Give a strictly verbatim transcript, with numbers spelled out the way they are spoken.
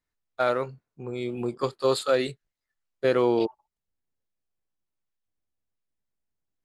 claro, muy, muy costoso ahí, pero